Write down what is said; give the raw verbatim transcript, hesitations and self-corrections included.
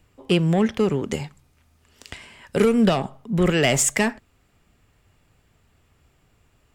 e molto rude. Rondò burlesca